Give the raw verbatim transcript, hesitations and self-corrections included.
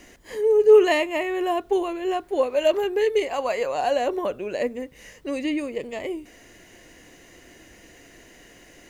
หนูดูแลไงเวลาป่วยเวลาป่วยเวลามันไม่มีอวัยวะแล้วหมอดูแลไงหนูจะอยู่ยังไง